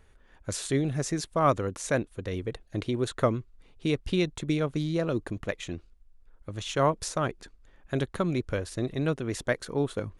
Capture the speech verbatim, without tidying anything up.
As soon as his father had sent for David, and he was come, he appeared to be of a yellow complexion, of a sharp sight, and a comely person in other respects also.